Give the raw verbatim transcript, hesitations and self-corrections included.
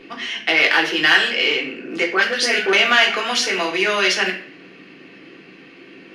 Eh, al final, eh, ¿de cuándo es el poema y cómo se movió esa